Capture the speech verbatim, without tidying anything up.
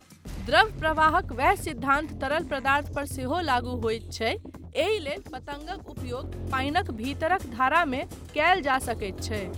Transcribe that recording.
द्रव प्रवाहक वैह सिद्धान्त तरल पदार्थ पर सेहो लागू होइत छै, एहि लेल पतंगक उपयोग पानिक भीतरक धारामे कयल जा सकैत छै।